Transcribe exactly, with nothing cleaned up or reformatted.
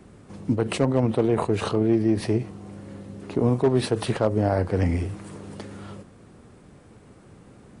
बच्चों के मुतालिक खुशखबरी दी थी कि उनको भी सच्ची ख्वाबें आया करेंगी।